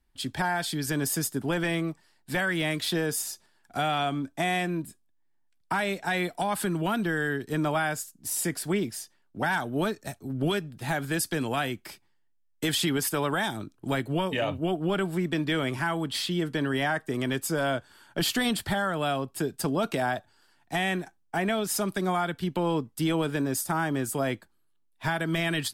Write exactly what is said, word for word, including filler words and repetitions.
She passed. She was in assisted living, very anxious. Um, and I, I often wonder in the last six weeks, wow, what would have this been like if she was still around? Like, what, yeah. what, what have we been doing? How would she have been reacting? And it's a, a strange parallel to, to look at. And I know something a lot of people deal with in this time is like how to manage